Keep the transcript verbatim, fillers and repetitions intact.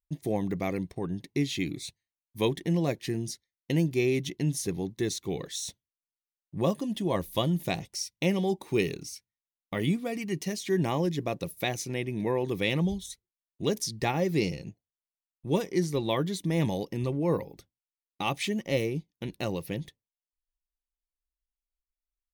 informed about important issues, vote in elections, and engage in civil discourse. Welcome to our Fun Facts Animal Quiz. Are you ready to test your knowledge about the fascinating world of animals? Let's dive in. What is the largest mammal in the world? Option A, an elephant.